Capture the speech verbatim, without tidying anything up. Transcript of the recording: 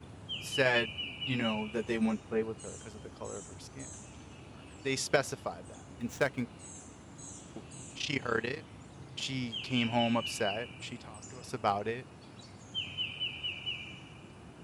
said, you know, that they wouldn't play with her because of the color of her skin. They specified that. In second, she heard it. She came home upset. She talked to us about it.